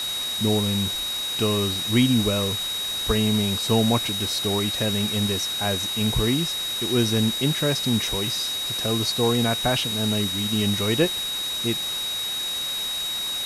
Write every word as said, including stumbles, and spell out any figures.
Nolan does really well framing so much of the storytelling in this as inquiries. It was an interesting choice to tell the story in that fashion, and I really enjoyed it. It